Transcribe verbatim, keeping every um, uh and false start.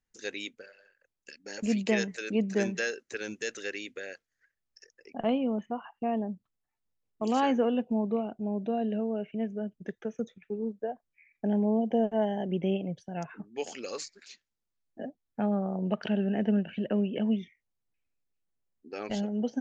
غريبة، بقى في كده جدا ترند- جدا. ترندات ترندات غريبة. ايوه صح فعلا. والله ف عايزه اقول لك موضوع موضوع اللي هو في ناس بقى بتقتصد في الفلوس ده. انا الموضوع ده بيضايقني بصراحه. بخل قصدك؟ اه بكره البني ادم البخيل قوي قوي. ده انا بصراحة. يعني بص،